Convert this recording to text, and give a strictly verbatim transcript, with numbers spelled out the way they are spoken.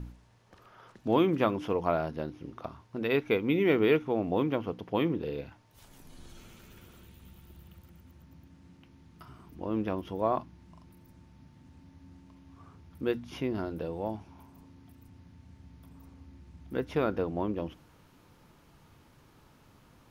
모임 장소로 가야 하지 않습니까? 근데 이렇게 미니맵에 이렇게 보면 모임 장소가 또 보입니다. 이게. 모임 장소가 매칭 하는 데고, 매칭 하는 데가 모임 장소.